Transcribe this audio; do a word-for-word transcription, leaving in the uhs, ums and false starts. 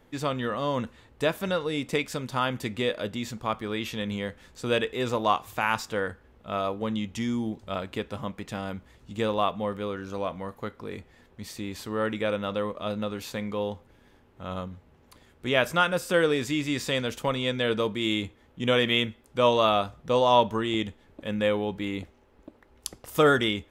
on your own, definitely take some time to get a decent population in here so that it is a lot faster uh, when you do uh, get the humpy time. You get a lot more villagers a lot more quickly. Let me see. So we already got another another single. Um, but yeah, it's not necessarily as easy as saying there's twenty in there. They'll be, you know what I mean? They'll uh, they'll all breed, and there will be thirty